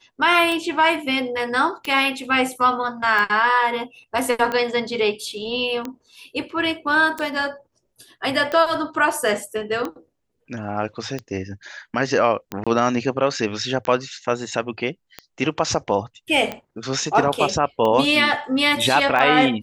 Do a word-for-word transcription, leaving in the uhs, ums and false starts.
Mas a gente vai vendo, né? Não, porque a gente vai se formando na área, vai se organizando direitinho. E por enquanto ainda ainda tô no processo, entendeu? Ah, com certeza. Mas, ó, vou dar uma dica pra você. Você já pode fazer, sabe o quê? Tira o passaporte. Quê? Se você tirar o Ok. passaporte, Minha, minha já tia vai. traz,